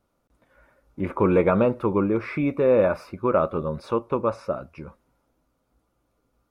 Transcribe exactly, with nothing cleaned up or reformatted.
Il collegamento con le uscite è assicurato da un sottopassaggio.